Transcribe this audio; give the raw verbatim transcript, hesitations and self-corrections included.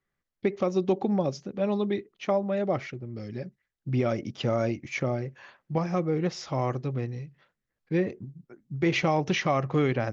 Pek fazla dokunmazdı. Ben onu bir çalmaya başladım böyle. Bir ay, iki ay, üç ay. Baya böyle sardı beni. Ve beş altı şarkı öğrendim.